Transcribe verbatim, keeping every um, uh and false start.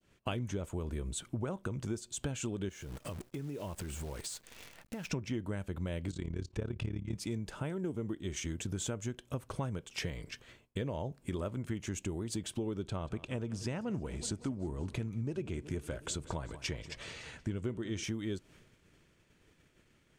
I'm Jeff Williams. Welcome to this special edition of In the Author's Voice. National Geographic magazine is dedicating its entire November issue to the subject of climate change. In all, eleven feature stories explore the topic and examine ways that the world can mitigate the effects of climate change. The November issue is